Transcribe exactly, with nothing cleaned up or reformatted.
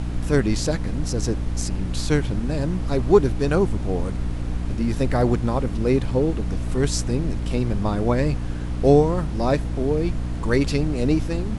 Thirty seconds, as it seemed certain then, I would have been overboard. And do you think I would not have laid hold of the first thing that came in my way? Oar, life buoy, grating, anything?